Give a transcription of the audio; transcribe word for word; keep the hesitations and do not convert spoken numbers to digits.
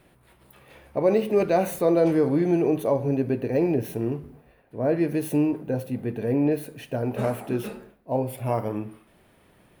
Aber nicht nur das, sondern wir rühmen uns auch in den Bedrängnissen, weil wir wissen, dass die Bedrängnis standhaftes Ausharren